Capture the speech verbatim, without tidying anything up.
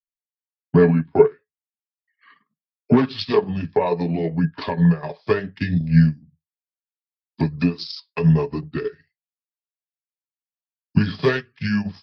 May we pray. Gracious Heavenly Father, Lord, we come now thanking you for this another day. We thank you